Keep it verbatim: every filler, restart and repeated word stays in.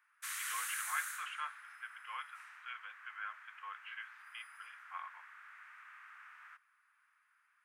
Die Deutsche Meisterschaft ist der bedeutendste Wettbewerb für deutsche Speedway-Fahrer.